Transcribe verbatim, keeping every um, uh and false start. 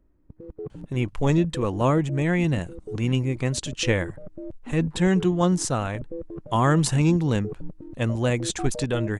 And he pointed to a large marionette leaning against a chair, head turned to one side, arms hanging limp, and legs twisted under